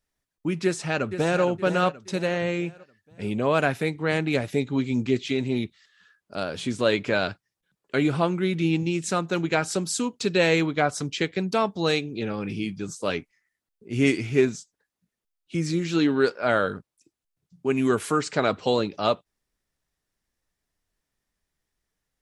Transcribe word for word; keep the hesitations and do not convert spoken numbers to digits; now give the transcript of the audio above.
We just had a just bed had open a bed, up today. Bed, and you know what? I think, Randy, I think we can get you in here. Uh, she's like, uh, are you hungry? Do you need something? We got some soup today. We got some chicken dumpling, you know, and he just like, he, his, he's usually, re- or when you were first kind of pulling up,